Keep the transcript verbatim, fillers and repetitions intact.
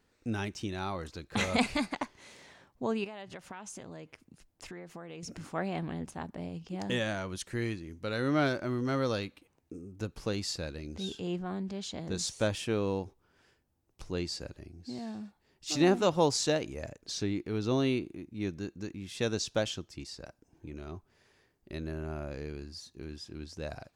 nineteen hours to cook. Well, you got to defrost it like three or four days beforehand when it's that big. Yeah. Yeah, it was crazy. But I remember, I remember like the place settings. The Avon dishes. The special place settings. Yeah. She didn't have the whole set yet, so you, it was only you. The, the, you she had the specialty set, you know, and then uh, it was it was it was that.